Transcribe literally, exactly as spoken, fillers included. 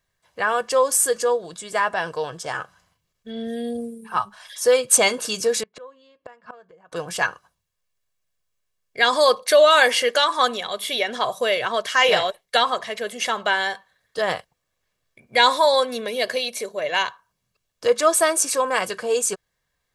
然后周四周五居家办公这样。嗯，好，所以前提就是周一 bank holiday 他不用上。然后周二是刚好你要去研讨会，然后他也要刚好开车去上班。对，然后你们也可以一起回来。对，周三其实我们俩就可以一起。